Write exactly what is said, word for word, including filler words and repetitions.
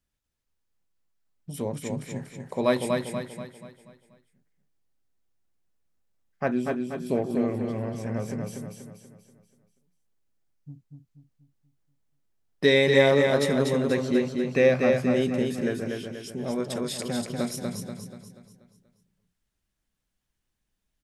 Zor çünkü. Kolay kolay çünkü. Hadi, hadi zorluyorum o zaman sen hazır. D N A'nın açılımındaki D harfi neyi temsil eder? Sınavda çalışırken hatırlarsın.